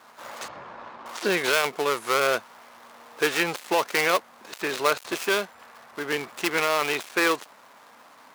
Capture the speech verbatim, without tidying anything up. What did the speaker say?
The example of uh, pigeons flocking up. This is Leicestershire. We've been keeping an eye on these fields